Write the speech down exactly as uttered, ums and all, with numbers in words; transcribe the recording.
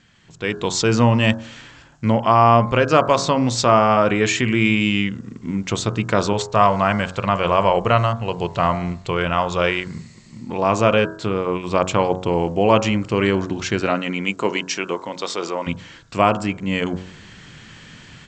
v tejto sezóne. No a pred zápasom sa riešili, čo sa týka zostav, najmä v Trnave ľavá obrana, lebo tam to je naozaj lazaret. Začalo to Boladžím, ktorý je už dlhšie zranený, Mikovič do konca sezóny, Tvardzik nie je